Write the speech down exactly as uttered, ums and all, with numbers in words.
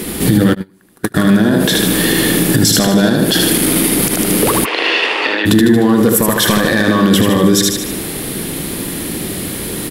You go ahead and click on that, install that. And I do want the Foxfi add-on as well. This